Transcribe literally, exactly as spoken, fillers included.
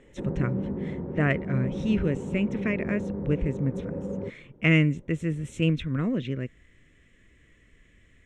that uh, he who has sanctified us with his mitzvahs. And this is the same terminology, like